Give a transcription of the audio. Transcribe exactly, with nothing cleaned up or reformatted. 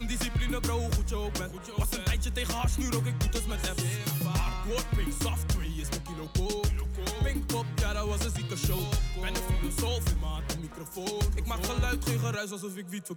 Discipline bro, hoe goed je ook bent. Was een tijdje tegen hash, nu rook ik boetes met apps. Hardcore, pink, soft, twee is mijn kilo coke. Pink pop, ja dat was een zieke show. Ben een filosoof in mijn hand, een microfoon. Ik maak geluid, geen geruis alsof ik wiet verkoop.